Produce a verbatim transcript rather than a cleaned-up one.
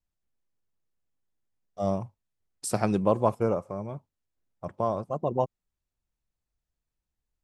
اه بس احنا بنبقى اربع فرق، فاهمة؟ اربعة ثلاثة اربعة.